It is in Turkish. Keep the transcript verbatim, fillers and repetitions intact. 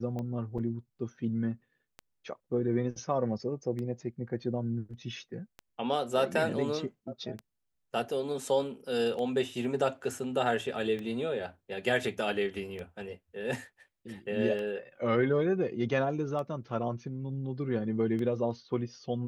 zamanlar Hollywood'da filmi çok böyle beni sarmasa da tabii yine teknik açıdan müthişti. Ama zaten yine de onun içi, içi. zaten onun son e, on beş yirmi dakikasında her şey alevleniyor ya. Ya gerçekten alevleniyor. Hani e, e, ya, öyle öyle de ya genelde zaten Tarantino'nun odur yani böyle biraz az solist son